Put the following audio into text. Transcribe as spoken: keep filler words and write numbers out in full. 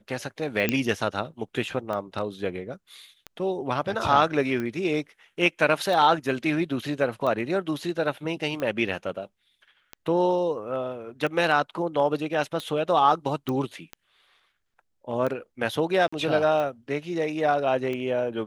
कह सकते हैं वैली जैसा था, मुक्तेश्वर नाम था उस जगह का। तो वहां पे ना अच्छा। आग लगी हुई थी, एक एक तरफ से आग जलती हुई दूसरी तरफ को आ रही थी, और दूसरी तरफ में ही कहीं मैं भी रहता था। तो अ, जब मैं रात को नौ बजे के आसपास सोया तो आग बहुत दूर थी, और मैं सो गया। मुझे अच्छा। लगा देख ही जाएगी आग, आ जाएगी या जो